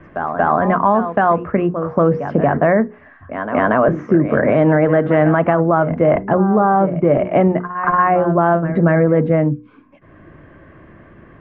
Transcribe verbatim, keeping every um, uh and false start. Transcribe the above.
fell, fell and it all fell pretty close, close together. together. And I, and I was super in religion. Like I loved it. I loved it. And I loved my religion.